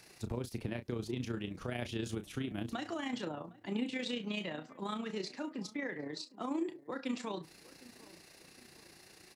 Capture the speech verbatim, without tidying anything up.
supposed to connect those injured in crashes with treatment. Michelangelo, a New Jersey native, along with his co-conspirators, owned or controlled